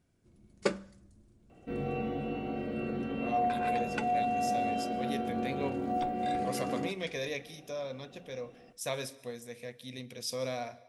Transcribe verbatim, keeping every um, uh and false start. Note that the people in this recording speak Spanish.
Wow, qué interesante, ¿sabes? Oye, te tengo, o sea, por mí me quedaría aquí toda la noche, pero, ¿sabes? Pues dejé aquí la impresora